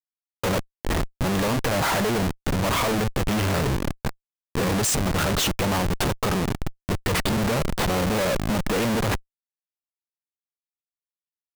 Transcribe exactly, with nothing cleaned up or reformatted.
لو انت حاليا في المرحله اللي انت فيها ولسه ما دخلتش الجامعه وبتفكر بالتفكير ده، فده مبدئيا